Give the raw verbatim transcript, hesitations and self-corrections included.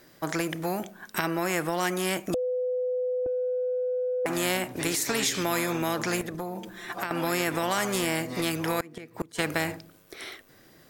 modlitbu a moje volanie. Vyslíš moju modlitbu a moje volanie, nech dôjde ku Tebe.